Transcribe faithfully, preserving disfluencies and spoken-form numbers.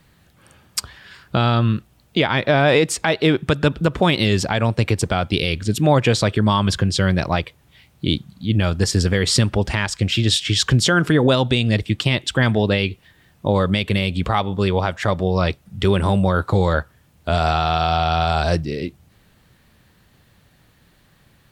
Um. Yeah, I, uh, it's I. It, but the the point is, I don't think it's about the eggs. It's more just like your mom is concerned that like, you, you know, this is a very simple task, and she just she's concerned for your well being. That if you can't scramble an egg or make an egg, you probably will have trouble like doing homework or uh,